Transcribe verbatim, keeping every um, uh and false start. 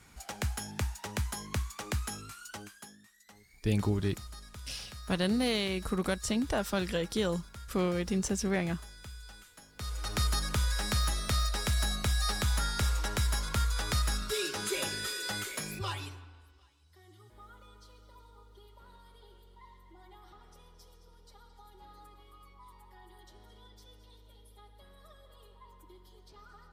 Det er en god idé. Hvordan øh, kunne du godt tænke dig, at folk reagerede på dine tatoveringer?